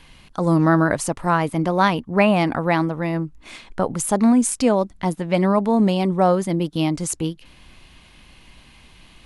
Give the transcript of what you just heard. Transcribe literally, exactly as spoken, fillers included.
A low murmur of surprise and delight ran around the room, but was suddenly stilled as the venerable man rose and began to speak.